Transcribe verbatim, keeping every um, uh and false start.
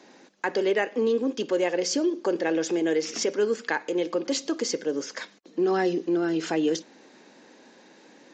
a tolerar ningún tipo de agresión contra los menores, se produzca en el contexto que se produzca. No hay, no hay fallos.